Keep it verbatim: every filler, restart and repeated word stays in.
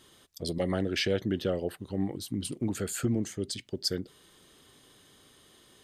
Also bei meinen Recherchen bin ich ja darauf gekommen, es müssen ungefähr fünfundvierzig Prozent